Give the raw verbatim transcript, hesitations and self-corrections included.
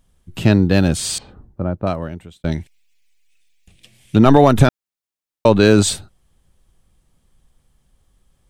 Ken Dennis that I thought were interesting. The number one tennis in the world is